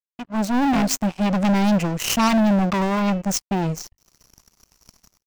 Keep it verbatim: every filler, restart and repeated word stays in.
It was almost the head of an angel shining in the glory of the spheres.